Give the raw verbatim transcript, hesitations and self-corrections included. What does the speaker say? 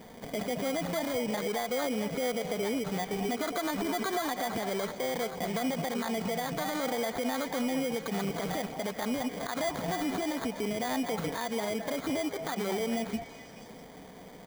Este jueves fue reinaugurado el Museo de Periodismo, mejor conocido como la Casa de los Perros, en donde permanecerá todo lo relacionado con medios de comunicación, pero también habrá exposiciones itinerantes. Habla el presidente Pablo Lemus.